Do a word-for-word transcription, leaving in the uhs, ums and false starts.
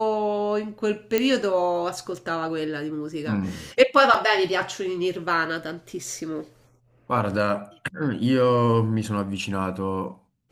in quel periodo ascoltava quella di musica. Mm. E poi vabbè, mi piacciono i Nirvana tantissimo. Guarda, io mi sono avvicinato